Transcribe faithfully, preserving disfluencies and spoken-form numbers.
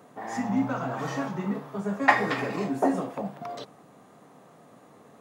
Sylvie part à la recherche des meilleures affaires pour le cadeau de ses enfants.